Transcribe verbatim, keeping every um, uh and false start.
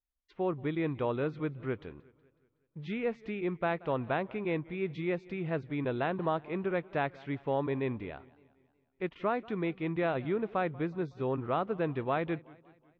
four billion dollars with Britain. G S T impact on banking. N P A G S T has been a landmark indirect tax reform in India. It tried to make India a unified business zone rather than divided